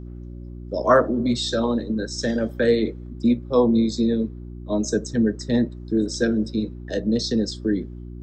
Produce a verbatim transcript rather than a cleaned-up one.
The art will be shown in the Santa Fe Depot Museum on September tenth through the seventeenth. Admission is free.